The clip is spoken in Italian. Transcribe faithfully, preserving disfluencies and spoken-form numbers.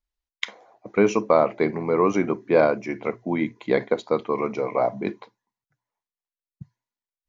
Ha preso parte in numerosi doppiaggi tra cui "Chi ha incastrato Roger Rabbit?